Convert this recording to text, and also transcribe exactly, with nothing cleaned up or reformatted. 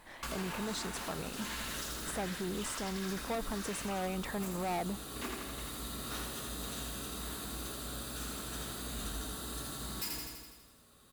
any commissions for me," said he, standing before Princess Mary and turning red.